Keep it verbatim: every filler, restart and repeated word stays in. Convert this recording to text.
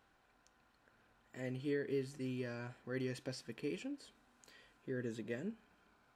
And here is the uh, radio specifications. Here it is again.